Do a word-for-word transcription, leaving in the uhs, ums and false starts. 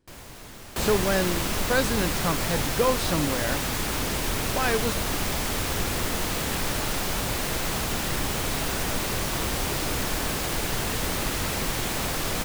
So when President Trump had to go somewhere, why, it was...